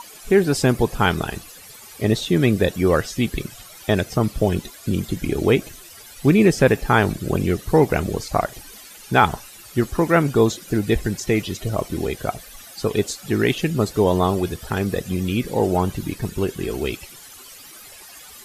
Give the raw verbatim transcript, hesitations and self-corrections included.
Here's a simple timeline, and assuming that you are sleeping and at some point need to be awake, we need to set a time when your program will start. Now, your program goes through different stages to help you wake up, so its duration must go along with the time that you need or want to be completely awake.